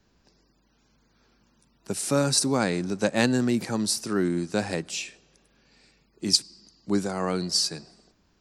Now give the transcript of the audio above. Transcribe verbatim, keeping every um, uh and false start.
The first way that the enemy comes through the hedge is with our own sin.